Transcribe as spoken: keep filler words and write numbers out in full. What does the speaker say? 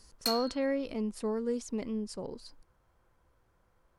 Solitary and sorely smitten souls.